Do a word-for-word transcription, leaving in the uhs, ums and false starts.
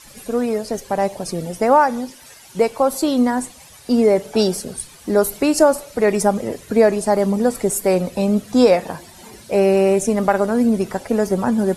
construidos es para adecuaciones de baños, de cocinas y de pisos. Los pisos prioriza, priorizaremos los que estén en tierra, eh, sin embargo no significa que los demás no se